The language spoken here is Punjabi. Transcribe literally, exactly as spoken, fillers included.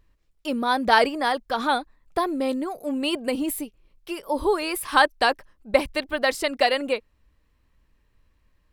ਇਮਾਨਦਾਰੀ ਨਾਲ ਕਹਾਂ ਤਾਂ ਮੈਨੂੰ ਉਮੀਦ ਨਹੀਂ ਸੀ ਕੀ ਉਹ ਇਸ ਹੱਦ ਤੱਕ ਬਿਹਤਰ ਪ੍ਰਦਰਸ਼ਨ ਕਰਨਗੇ।